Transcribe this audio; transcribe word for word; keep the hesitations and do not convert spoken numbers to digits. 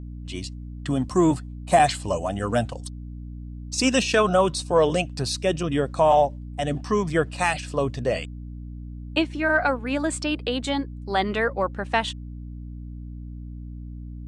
to improve cash flow on your rentals. See the show notes for a link to schedule your call and improve your cash flow today. If you're a real estate agent, lender, or professional,